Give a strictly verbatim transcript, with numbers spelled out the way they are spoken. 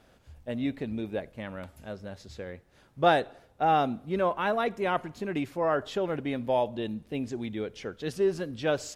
And you can move that camera as necessary. But, um, you know, I like the opportunity for our children to be involved in things that we do at church. This isn't just